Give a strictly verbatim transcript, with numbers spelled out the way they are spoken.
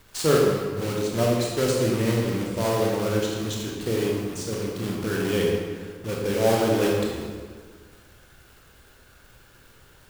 Servant, that is not expressly named in the following letters to Mister K in seventeen thirty-eight, that they all relate to.